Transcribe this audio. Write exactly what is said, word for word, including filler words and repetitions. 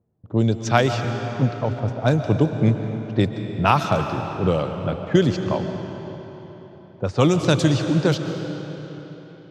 grüne Zeichen und auf fast allen Produkten steht nachhaltig oder natürlich drauf. Das soll uns natürlich unterstützen.